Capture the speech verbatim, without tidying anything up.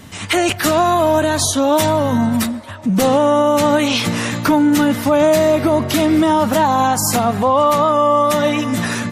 El corazón, voy como el fuego que me abraza, voy